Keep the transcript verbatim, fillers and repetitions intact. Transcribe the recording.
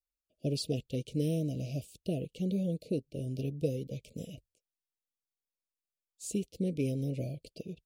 Har du smärta i knän eller höfter kan du ha en kudde under det böjda knät. Sitt med benen rakt ut.